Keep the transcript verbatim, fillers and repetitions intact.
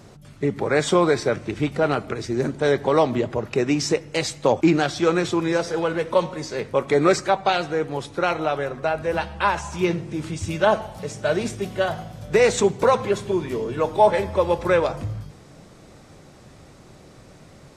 Y por eso desertifican al presidente de Colombia, porque dice esto. Y Naciones Unidas se vuelve cómplice, porque no es capaz de mostrar la verdad de la acientificidad estadística de su propio estudio, y lo cogen como prueba.